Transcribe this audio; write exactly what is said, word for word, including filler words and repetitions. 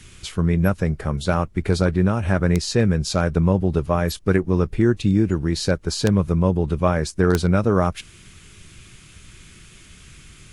For me, nothing comes out because I do not have any SIM inside the mobile device, but it will appear to you to reset the SIM of the mobile device. There is another option.